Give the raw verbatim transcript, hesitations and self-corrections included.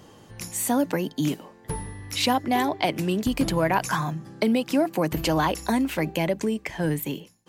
Celebrate you. Shop now at minky couture dot com and make your fourth of July unforgettably cozy.